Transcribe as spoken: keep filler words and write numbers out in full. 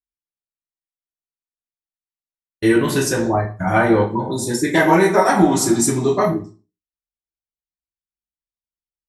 Eu não sei se é Muay Thai ou alguma coisa assim. Eu sei que agora ele tá na Rússia, ele se mudou para a Rússia.